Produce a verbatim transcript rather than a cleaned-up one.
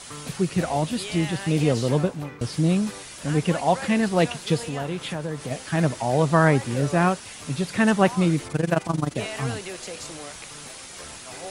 if we could all just do just maybe a little bit more listening, and we could all kind of like just let each other get kind of all of our ideas out, and just kind of like maybe put it up on like a, on a